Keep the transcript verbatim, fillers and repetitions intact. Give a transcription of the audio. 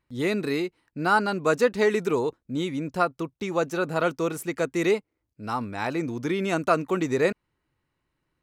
ಏನ್ರಿ ನಾ ನನ್ ಬಜೆಟ್ ಹೇಳಿದ್ರೂ ನೀವ್ ಇಂಥಾ ತುಟ್ಟಿ ವಜ್ರದ್ ಹರಳ್ ತೋರಸ್ಲಿಕತ್ತೀರಿ. ನಾ ಮ್ಯಾಲಿಂದ್ ಉದರಿನಿ ಅಂತ ಅನ್ಕೊಂಡಿರೆನ್.